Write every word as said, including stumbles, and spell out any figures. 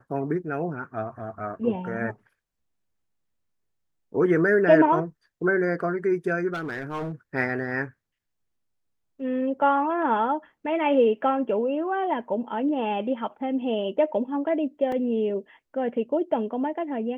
Con biết nấu hả? Ờ ờ ờ ok. Dạ. Ủa vậy mấy bữa Cái nay là món con mấy bữa nay con đi chơi với ba mẹ không? Hè nè. ừm, con á hả? Mấy nay thì con chủ yếu á là cũng ở nhà đi học thêm hè chứ cũng không có đi chơi nhiều. Rồi thì cuối tuần con mới có thời gian